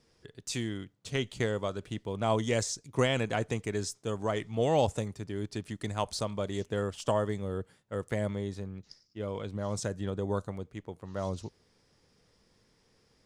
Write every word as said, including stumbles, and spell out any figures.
to take care of other people. Now, yes, granted, I think it is the right moral thing to do to, if you can help somebody if they're starving or, or families. And, you know, as Marilyn said, you know, they're working with people from Maryland's